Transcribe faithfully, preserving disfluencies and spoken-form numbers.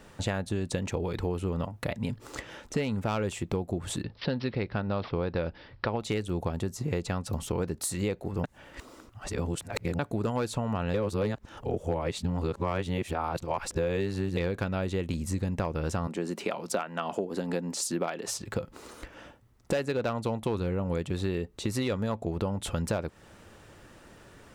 现在就是征求委托书的那种概念，这引发了许多故事，甚至可以看到所谓的高阶主管就直接将这种所谓的职业股东。那股东会充满了有时候我怀疑和怀疑些啥的，也会看到一些理智跟道德上就是挑战啊，获胜跟失败的时刻。在这个当中，作者认为就是其实有没有股东存在的